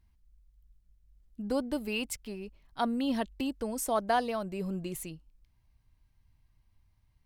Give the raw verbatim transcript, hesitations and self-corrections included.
ਦੁੱਧ ਵੇਚ ਕੇ ਅੰਮੀ ਹੱਟੀ ਤੋਂ ਸੌਦਾ ਲਿਆਉਂਦੀ ਹੁੰਦੀ ਸੀ.